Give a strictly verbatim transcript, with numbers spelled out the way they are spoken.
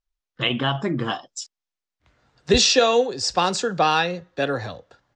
They got the guts. This show is sponsored by BetterHelp.